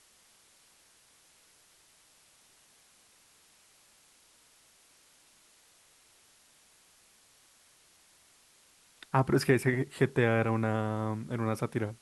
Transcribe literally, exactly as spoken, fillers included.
Ah, pero es que ese G T A era una, era una sátira.